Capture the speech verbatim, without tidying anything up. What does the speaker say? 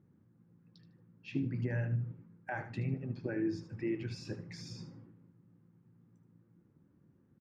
She began acting in plays at the age of six.